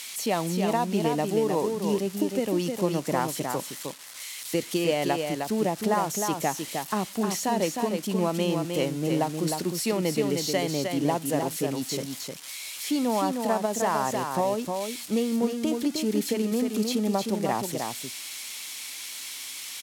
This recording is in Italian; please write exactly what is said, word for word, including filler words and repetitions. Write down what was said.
sia un mirabile lavoro di recupero iconografico, perché è la pittura classica a pulsare continuamente nella costruzione delle scene di Lazzaro Felice, fino a travasare poi nei molteplici riferimenti cinematografici.